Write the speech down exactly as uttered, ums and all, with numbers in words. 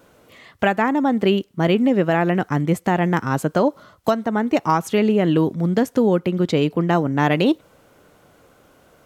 ప్రధానమంత్రి మరిన్ని వివరాలను అందిస్తారన్న ఆశతో కొంతమంది ఆస్ట్రేలియన్లు ముందస్తు ఓటింగు చేయకుండా ఉన్నారని